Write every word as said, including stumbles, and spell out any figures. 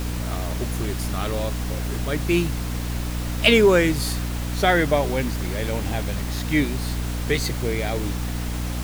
Uh, hopefully it's not off, but it might be. Anyways, sorry about Wednesday. I don't have an excuse. Basically, I was